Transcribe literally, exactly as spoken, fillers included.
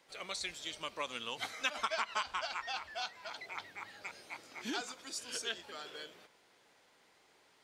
I must introduce my brother-in-law. As a Bristol City fan then,